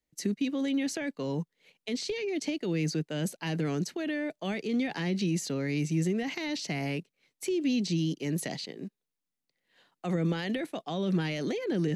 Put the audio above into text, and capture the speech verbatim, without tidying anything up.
two people in your circle, and share your takeaways with us either on Twitter or in your I G stories using the hashtag T B G in session. A reminder for all of my Atlanta listeners